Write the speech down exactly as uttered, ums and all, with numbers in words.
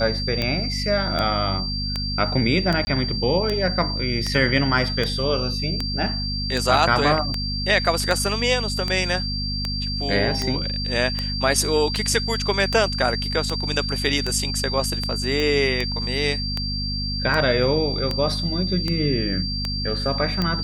a experiência, a, a comida, né, que é muito boa, e, acaba, e servindo mais pessoas, assim, né? Exato, acaba... é. É, acaba se gastando menos também, né? Tipo, é, sim. É, mas o, o que, que você curte comer tanto, cara? O que, que é a sua comida preferida, assim, que você gosta de fazer, comer? Cara, eu, eu gosto muito de... Eu sou apaixonado